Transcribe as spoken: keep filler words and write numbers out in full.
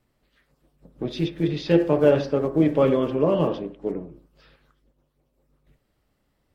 Kuid siis küsis sepa käest, aga kui palju on sul alasid kulunud?